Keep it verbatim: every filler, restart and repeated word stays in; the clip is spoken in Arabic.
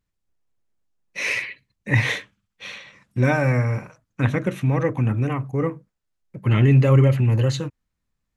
لا، انا فاكر في مره كنا بنلعب كوره. كنا عاملين دوري بقى في المدرسه.